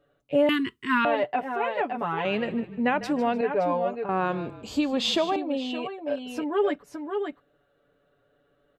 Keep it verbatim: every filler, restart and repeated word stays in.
And uh, a friend of mine, not too long ago, um, he was showing me some really, some really